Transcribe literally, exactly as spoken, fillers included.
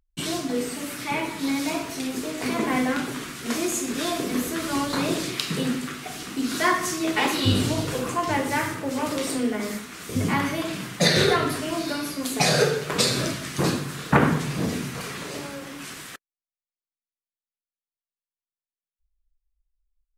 De son frère, Mehmet, qui était très malin, décidait de se venger et il partit à son tour au grand bazar pour vendre son âne. Il avait pris un tronc dans son sac.